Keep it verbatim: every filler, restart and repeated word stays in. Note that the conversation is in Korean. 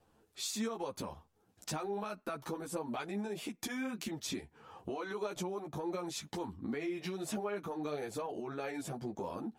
씨어버터, 장맛닷컴에서 맛있는 히트 김치, 원료가 좋은 건강식품 메이준 생활건강에서 온라인 상품권,